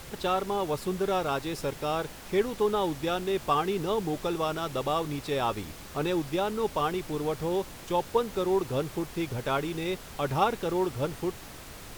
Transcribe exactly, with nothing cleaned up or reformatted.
ચારમાં વસુંધરા રાજે સરકાર ખેડૂતોના ઉદ્યાનને પાણી ન મોકલવાના દબાવ નીચે આવી અને ઉદ્યાનનો પાણી પુરવઠો ચોપ્પન કરોડ ઘનફૂટથી ઘટાડીને અઢાર કરોડ ઘનફૂટ